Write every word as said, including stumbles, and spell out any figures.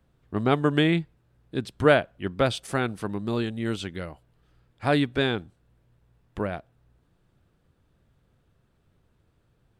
Remember me? It's Brett, your best friend from a million years ago. How you been, Brett?